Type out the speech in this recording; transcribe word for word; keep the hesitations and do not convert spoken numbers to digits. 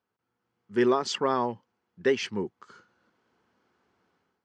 Vilasrao Deshmukh.